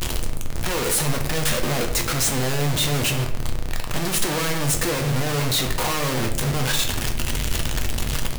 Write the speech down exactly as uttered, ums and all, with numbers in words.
Poets have a perfect right to christen their own children, and if the wine is good, no one should quarrel with the mash.